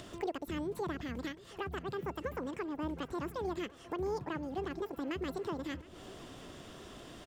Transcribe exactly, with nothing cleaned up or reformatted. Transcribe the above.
คุณอยู่กับดิฉันเชียร์ดาพาวนะคะเราจัดรายการสดจากห้องส่งเมนคอนเมลเบิร์นประเทศออสเตรเลียค่ะวันนี้เรามีเรื่องราวที่น่าสนใจมากมายเช่นเคยนะคะ